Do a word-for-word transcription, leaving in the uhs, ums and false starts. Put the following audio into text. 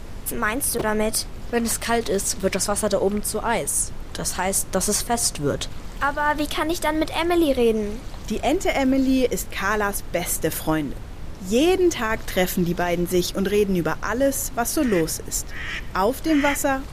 Was meinst du damit? Wenn es kalt ist, wird das Wasser da oben zu Eis. Das heißt, dass es fest wird. Aber wie kann ich dann mit Emily reden? Die Ente Emily ist Carlas beste Freundin. Jeden Tag treffen die beiden sich und reden über alles, was so los ist. Auf dem Wasser